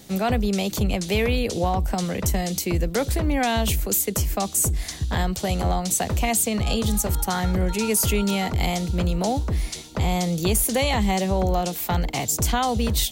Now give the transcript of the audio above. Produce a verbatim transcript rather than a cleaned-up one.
I'm going to be making a very welcome return to the Brooklyn Mirage for City Fox. I'm playing alongside Cassin, Agents of Time, Rodriguez Junior and many more. And yesterday I had a whole lot of fun at Tower Beach